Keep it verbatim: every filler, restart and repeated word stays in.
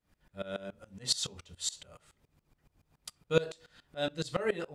uh, and this sort of stuff. But uh, there's very little